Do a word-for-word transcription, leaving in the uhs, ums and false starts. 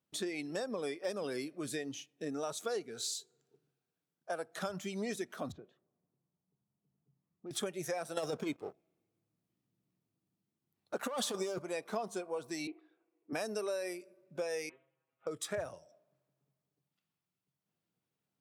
Emily, Emily was in, in Las Vegas at a country music concert with twenty thousand other people. Across from the open-air concert was the Mandalay Bay Hotel.